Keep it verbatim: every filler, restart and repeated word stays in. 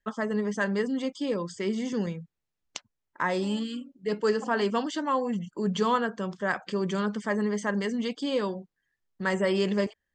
ela faz aniversário no mesmo dia que eu, seis de junho. Aí depois eu falei, vamos chamar o, o Jonathan, pra, porque o Jonathan faz aniversário no mesmo dia que eu. Mas aí ele vai